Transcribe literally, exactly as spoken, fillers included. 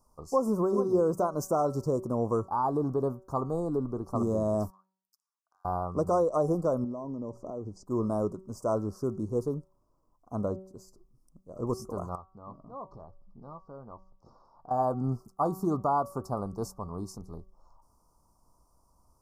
Was it really, or is that nostalgia taking over? A little bit of column A, a little bit of column B. Yeah. Um, like, I, I think I'm long enough out of school now that nostalgia should be hitting, and I just, yeah, I wouldn't go back. Not, no, no, okay. No, fair enough. Um, I feel bad for telling this one recently.